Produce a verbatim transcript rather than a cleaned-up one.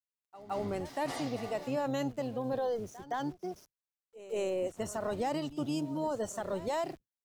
aumentar significativamente el número de visitantes, eh, desarrollar el turismo, desarrollar